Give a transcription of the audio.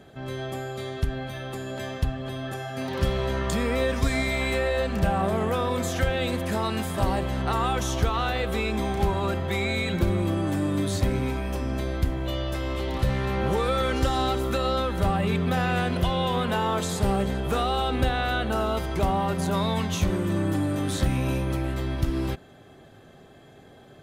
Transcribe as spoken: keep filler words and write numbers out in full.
Did we in our own strength confide? Our striving would be losing. We're not the right man on our side, the man of God's own choosing.